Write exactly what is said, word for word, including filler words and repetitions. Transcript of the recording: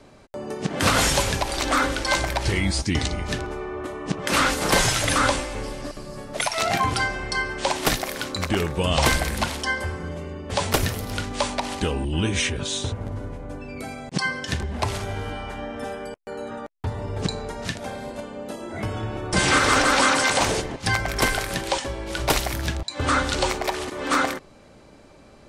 Tasty. Divine. Delicious.